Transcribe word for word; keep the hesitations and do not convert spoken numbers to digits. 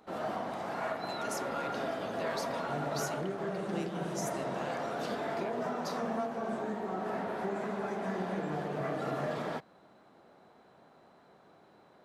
At this point, there's one who seemed markedly less than that of Geralt.